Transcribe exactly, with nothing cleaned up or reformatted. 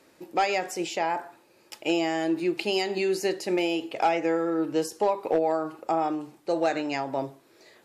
by Etsy shop, and you can use it to make either this book or um, the wedding album.